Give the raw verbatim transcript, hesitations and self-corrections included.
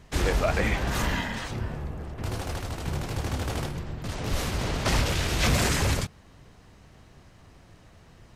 Le faré.